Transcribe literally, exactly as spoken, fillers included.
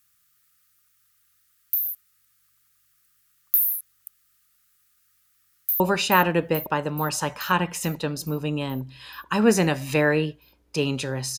Overshadowed a bit by the more psychotic symptoms moving in, I was in a very dangerous